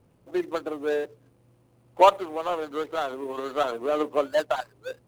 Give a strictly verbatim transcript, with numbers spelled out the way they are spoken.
Appeal பண்றது, கோர்ட்டுக்கு போனா ரெண்டு வருஷம் ஆகுது, ஒரு வருஷம் ஆகுது, அது லேட் ஆகுது.